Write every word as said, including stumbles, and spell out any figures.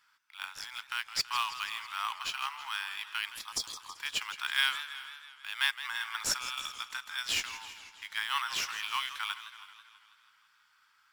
להאזין לפרק מספר ארבעים וארבע שלנו, היפר-אינפלציה חברתית, שמתאר, באמת מנסה לתת איזשהו היגיון, איזשהו לוגיקה